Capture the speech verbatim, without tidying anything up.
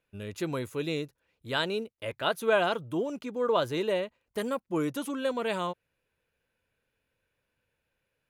न्हयचे मैफलींत यान्नीन एकाच वेळार दोन कीबोर्ड वाजयले तेन्ना पळयतच उरलें मरे हांव!